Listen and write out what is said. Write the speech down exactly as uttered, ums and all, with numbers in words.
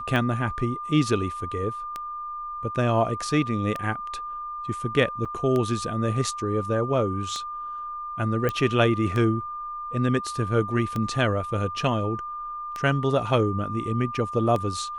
can the happy easily forgive, but they are exceedingly apt to forget the causes and the history of their woes, and the wretched lady who, in the midst of her grief and terror for her child, trembled at home at the image of the lovers